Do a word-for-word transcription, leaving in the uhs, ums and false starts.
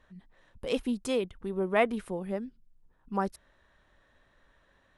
But if he did, we were ready for him. My